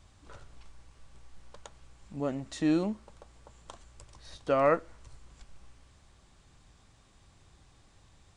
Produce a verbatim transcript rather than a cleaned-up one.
Button two, start.